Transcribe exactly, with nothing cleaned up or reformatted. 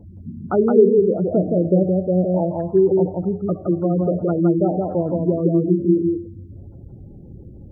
Are you able to accept the death or free of office approval like that for your university?